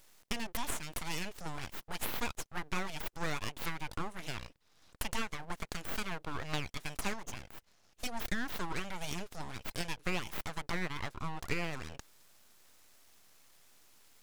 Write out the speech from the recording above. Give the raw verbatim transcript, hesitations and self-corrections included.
In addition to the influence which such rebellious blood exerted over him, together with a considerable amount of intelligence, he was also under the influence and advice of a daughter of old Ireland.